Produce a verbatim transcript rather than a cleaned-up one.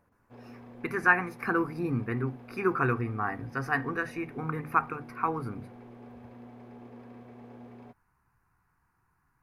Bitte sage nicht Kalorien, wenn du Kilokalorien meinst. Das ist ein Unterschied um den Faktor tausend.